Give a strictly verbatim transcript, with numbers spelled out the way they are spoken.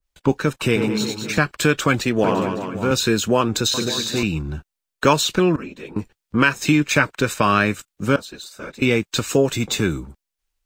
Book of Kings, chapter twenty-one, verses one to sixteen. Gospel reading, Matthew chapter five, verses thirty-eight to forty-two.